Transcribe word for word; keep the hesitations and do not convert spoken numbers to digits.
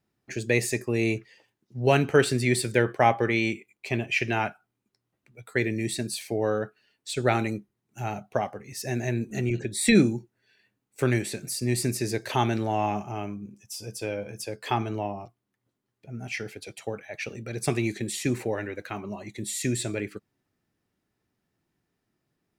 which was basically one person's use of their property can should not create a nuisance for surrounding uh, properties, and and and you could sue for nuisance. Nuisance is a common law. Um, it's it's a it's a common law. I'm not sure if it's a tort actually, but it's something you can sue for under the common law. You can sue somebody for.